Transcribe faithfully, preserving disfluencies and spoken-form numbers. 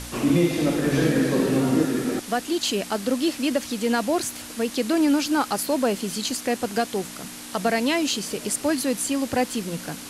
Имеется напряжение, в отличие от других видов единоборств, в айкидо не нужна особая физическая подготовка. Обороняющийся использует силу противника.